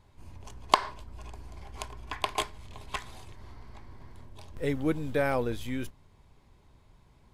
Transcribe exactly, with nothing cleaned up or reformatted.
A wooden dowel is used